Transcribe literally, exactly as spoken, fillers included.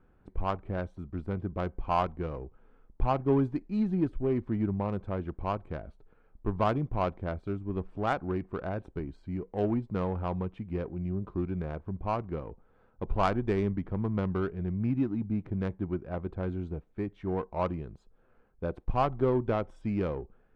This podcast is presented by Podgo. Podgo is the easiest way for you to monetize your podcast, providing podcasters with a flat rate for ad space so you always know how much you get when you include an ad from Podgo. Apply today and become a member and immediately be connected with advertisers that fit your audience. That's podgo dot co.